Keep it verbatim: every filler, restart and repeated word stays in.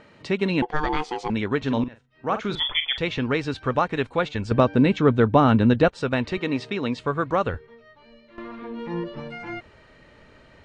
Tigony and Paracelsus in the original myth, Rahtru's reputation raises provocative questions about the nature of their bond and the depths of Antigone's feelings for her brother.